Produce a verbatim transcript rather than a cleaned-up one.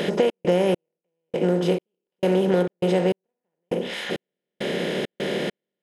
Pra ter ideia, no dia que a minha irmã já veio, né?